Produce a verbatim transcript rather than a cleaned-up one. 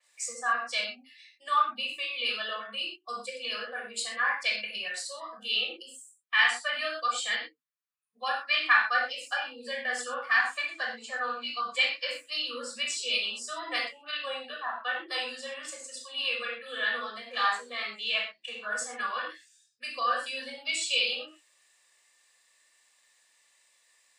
Access are checked, not the field level or the object level permission are checked here. So again, if as per your question, what will happen if a user does not have field permission on the object if we use with sharing? So nothing will going to happen. The user will successfully able to run all the classes and the app triggers and all, because using with sharing,